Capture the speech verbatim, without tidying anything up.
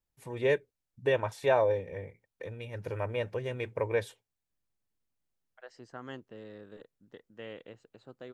influye demasiado eh, eh, en mis entrenamientos y en mi progreso. Precisamente, de, de, de es- eso te